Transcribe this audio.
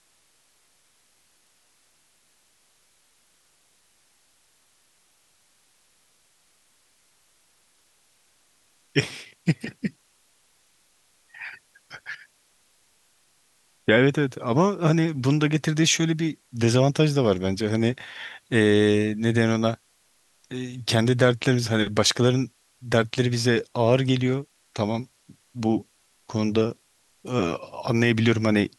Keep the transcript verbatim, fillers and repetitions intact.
Ya evet evet, ama hani bunda getirdiği şöyle bir dezavantaj da var bence. Hani eee neden ona, e, kendi dertlerimiz, hani başkalarının dertleri bize ağır geliyor. Tamam, bu konuda e, anlayabiliyorum, hani